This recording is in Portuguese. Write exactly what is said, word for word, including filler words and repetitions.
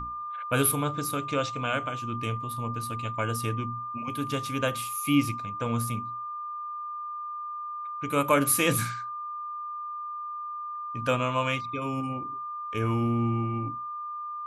Mas eu sou uma pessoa que eu acho que a maior parte do tempo eu sou uma pessoa que acorda cedo, muito de atividade física. Então, assim, porque eu acordo cedo. Então, normalmente eu, eu